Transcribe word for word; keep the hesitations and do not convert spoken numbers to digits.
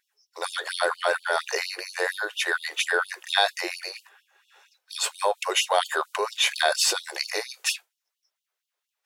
Another guy right around eighty there, Jerry Jarrett at eighty. As well, Bushwhacker Butch at seventy-eight.